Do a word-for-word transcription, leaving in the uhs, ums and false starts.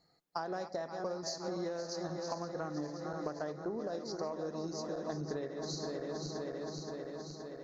I like apples, pears, and pomegranate, but I do like strawberries and grapes.